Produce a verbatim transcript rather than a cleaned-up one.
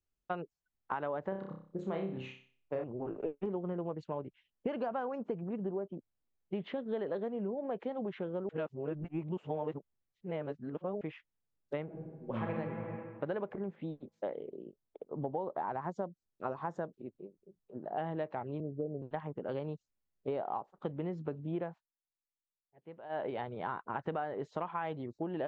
مثلا على وقتها تسمع انجلش، فاهم؟ وايه الاغنيه اللي هم بيسمعوا دي؟ ترجع بقى وانت كبير دلوقتي تشغل الاغاني اللي هم كانوا بيشغلوها في الولاد بيجلسوا صوابعهم، نايمة اللي فاهم فيش، فاهم؟ وحاجه تانيه، فده اللي بتكلم فيه. آه، بابا على حسب، على حسب اهلك عاملين ازاي من ناحيه الاغاني. هي اعتقد بنسبه كبيره هتبقى يعني ع- هتبقى الصراحه عادي كل